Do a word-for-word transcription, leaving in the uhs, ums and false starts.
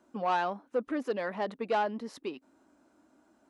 Meanwhile, the prisoner had begun to speak.